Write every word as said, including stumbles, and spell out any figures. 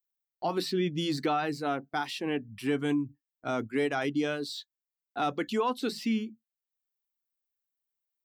Obviously, these guys are passionate, driven, uh, great ideas. Uh, but you also see